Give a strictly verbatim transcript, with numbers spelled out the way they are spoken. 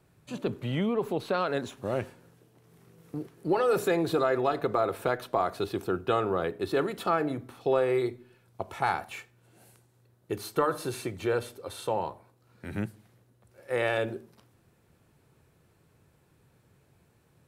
Just a beautiful sound. And it's right. One of the things that I like about effects boxes, if they're done right, is every time you play a patch, it starts to suggest a song. Mm-hmm. And